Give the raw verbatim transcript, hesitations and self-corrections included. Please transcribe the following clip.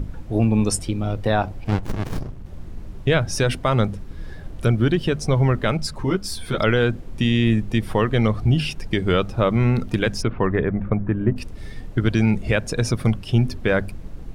rund um das Thema der... Ja, sehr spannend. Dann würde ich jetzt noch einmal ganz kurz für alle, die die Folge noch nicht gehört haben, die letzte Folge eben von Delikt, über den Herzesser von Kindberg